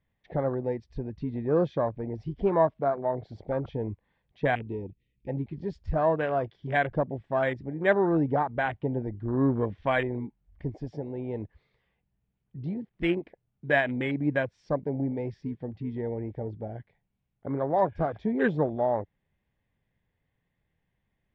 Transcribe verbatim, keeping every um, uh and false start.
which kind of relates to the T J Dillashaw thing, is he came off that long suspension, Chad did, and you could just tell that, like, he had a couple fights, but he never really got back into the groove of fighting consistently. And do you think that maybe that's something we may see from T J when he comes back? I mean, a long time. Two years is a long